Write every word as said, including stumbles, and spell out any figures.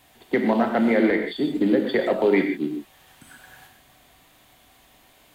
και μονάχα μία λέξη, τη λέξη απορρίπτει.